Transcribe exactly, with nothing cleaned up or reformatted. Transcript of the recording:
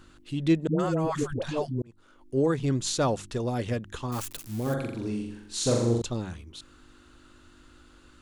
He did not offer to help me or himself till I had coughed markedly several times.